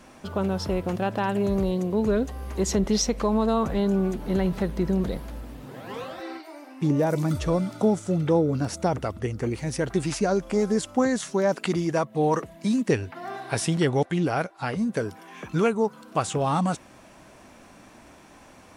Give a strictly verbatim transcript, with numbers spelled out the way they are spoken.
Cuando se contrata a alguien en Google, es sentirse cómodo en, en la incertidumbre. Pilar Manchón cofundó una startup de inteligencia artificial que después fue adquirida por Intel. Así llegó Pilar a Intel. Luego pasó a Amazon.